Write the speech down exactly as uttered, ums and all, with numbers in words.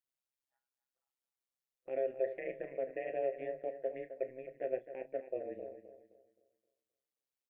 Però els vaixells amb bandera havien tot de més permís de l'estat del pavelló.